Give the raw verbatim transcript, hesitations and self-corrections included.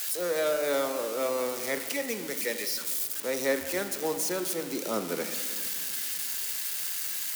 uh, uh, herkenningmechanisme. Wij herkennen onszelf in die andere.